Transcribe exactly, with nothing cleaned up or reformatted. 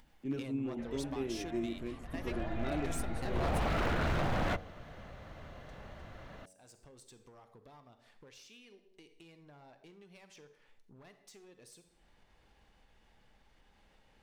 Tienes un montón de, de diferentes tipos de animales. As opposed to Barack Obama, where she in uh, in New Hampshire went to it as soon